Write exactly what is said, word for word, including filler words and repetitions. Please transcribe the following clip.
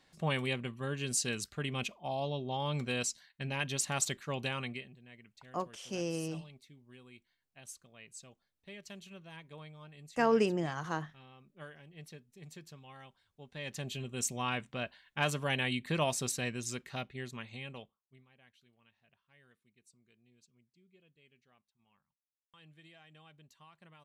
point, we have divergences pretty much all along this, and that just has to curl down and get into negative territory. Okay. So that's selling to really escalate. So pay attention to that going on into เกาหลีเหนือค่ะ um, or into into tomorrow. We'll pay attention to this live, but as of right now, you could also say this is a cup. Here's my handle. We might actually want to head higher if we get some good news, and we do get a data drop tomorrow. NVIDIA, I know I've been talking about